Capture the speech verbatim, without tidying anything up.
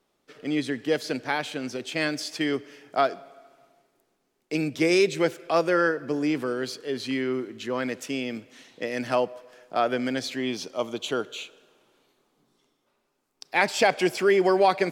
and use your gifts and passions, a chance to uh, engage with other believers as you join a team and help uh, the ministries of the church. Acts chapter three, we're walking